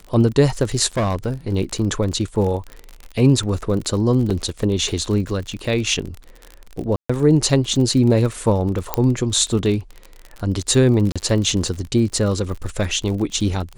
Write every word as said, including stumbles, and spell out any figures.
On the death of his father in eighteen twenty-four, Ainsworth went to London to finish his legal education, but whatever intentions he may have formed of humdrum study and determined attention to the details of a profession in which he had